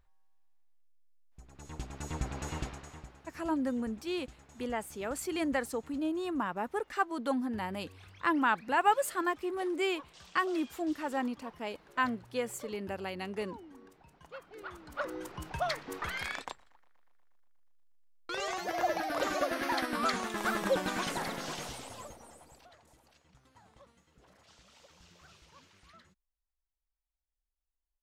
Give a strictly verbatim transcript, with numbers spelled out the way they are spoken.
आसा खालामदोंमोन दि बेलासियाव सिलिन्डार सौफैनायनि माबाफोर खाबु दं होन्नानै। आं माब्लाबाबो सानाखैमोन दि आंनि फुं खाजानि थाखाय आं गेस सिलिन्डार लायनांगोन।